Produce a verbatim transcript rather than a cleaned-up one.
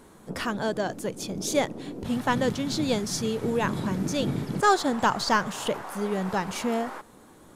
抗俄的最前线，频繁的军事演习污染环境，造成岛上水资源短缺。